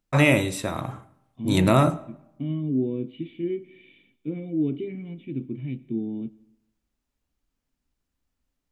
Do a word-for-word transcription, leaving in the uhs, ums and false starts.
练一下。你哦，呢？嗯，我其实，嗯，我健身房去的不太多，